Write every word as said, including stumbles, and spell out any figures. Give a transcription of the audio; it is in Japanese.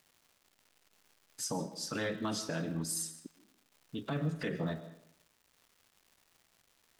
そう、それマジであります。いっぱい持ってるとね、